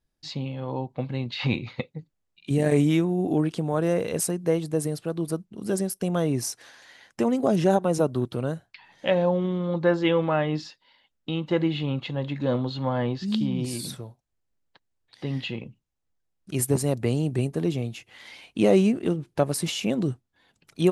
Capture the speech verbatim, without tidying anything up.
Sim, eu compreendi. E aí o, o Rick and Morty é essa ideia de desenhos para adultos. Os desenhos têm mais, tem um linguajar mais adulto, né? É um desenho mais inteligente, né? Digamos, mais que Isso. entendi. Esse desenho é bem, bem inteligente. E aí eu tava assistindo.